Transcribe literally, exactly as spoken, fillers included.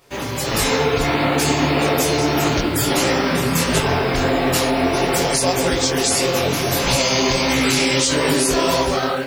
Soft Features.